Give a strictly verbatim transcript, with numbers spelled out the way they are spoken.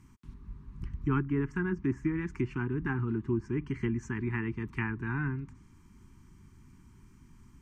یاد گرفتن از بسیاری از کشورهای در حال توسعه که خیلی سریع حرکت کردند